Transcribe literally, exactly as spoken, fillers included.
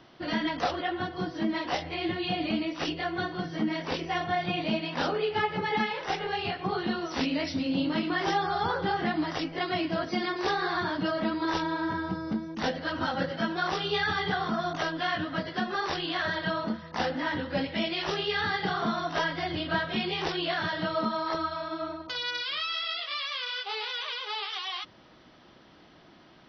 గౌరమ్మ కూసున్న గద్దెలు ఏలేని సీతమ్మ కూసున్న సీతాపలేని గౌరీ కాటమరాయ పటువయ్య పూలు శ్రీలక్ష్మిని మహిమలో గౌరమ్మ చిత్రమై దోచనమ్మ గౌరమ్మ బతుకమ్మ బతుకమ్మ ఉయ్యాలో బంగారు బతుకమ్మ ఉయ్యాలో బంధాలు కలిపేనే ఉయ్యాలో బాధల్ని బాపేనే ఉయ్యాలో